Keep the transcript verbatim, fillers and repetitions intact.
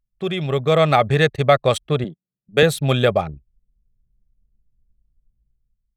କସ୍ତୁରୀ ମୃଗର ନାଭିରେ ଥିବା କସ୍ତୁରୀ, ବେଶ୍ ମୂଲ୍ୟବାନ୍ ।